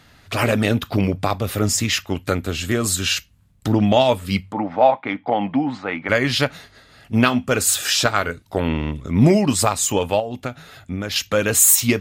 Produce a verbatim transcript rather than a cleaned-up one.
Claramente, como o Papa Francisco tantas vezes promove e provoca e conduz a Igreja, não para se fechar com muros à sua volta, mas para se